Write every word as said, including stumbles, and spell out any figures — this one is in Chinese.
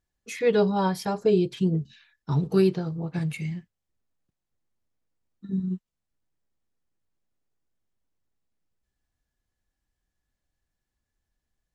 去的话，消费也挺昂贵的，我感觉。嗯，